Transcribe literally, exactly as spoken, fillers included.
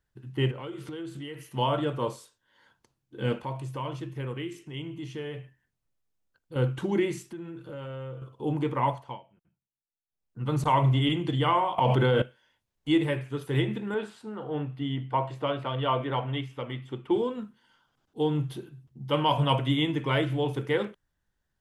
Der Auslöser jetzt war ja, dass äh, pakistanische Terroristen indische äh, Touristen äh, umgebracht haben. Und dann sagen die Inder, ja, aber äh, ihr hättet das verhindern müssen und die Pakistanis sagen, ja, wir haben nichts damit zu tun. Und dann machen aber die Inder gleichwohl Vergeltung.